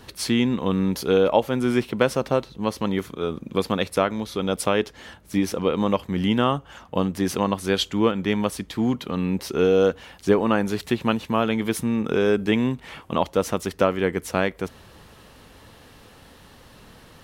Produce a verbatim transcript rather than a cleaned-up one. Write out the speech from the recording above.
ziehen und äh, auch wenn sie sich gebessert hat, was man ihr, äh, was man echt sagen muss so in der Zeit, sie ist aber immer noch Melina und sie ist immer noch sehr stur in dem, was sie tut und äh, sehr uneinsichtig manchmal in gewissen äh, Dingen und auch das hat sich da wieder gezeigt, dass